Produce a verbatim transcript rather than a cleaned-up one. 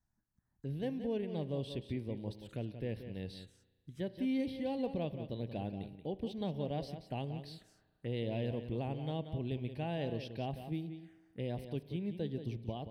Δεν μπορεί να δώσει επίδομα στους καλλιτέχνες, γιατί έχει άλλα πράγματα να κάνει, όπως να αγοράσει τάγκς, ε, αεροπλάνα, πολεμικά αεροσκάφη, ε, αυτοκίνητα για τους μπάτ,